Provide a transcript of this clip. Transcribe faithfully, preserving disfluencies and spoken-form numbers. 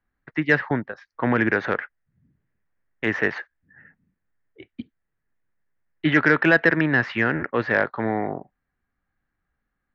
Pastillas juntas, como el grosor, es eso. Y, y yo creo que la terminación, o sea, como